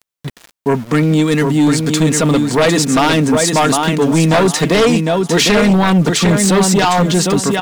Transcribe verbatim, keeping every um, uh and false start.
We're bringing you interviews between some of the brightest minds and smartest people we know. Today, we're sharing one between sociologist and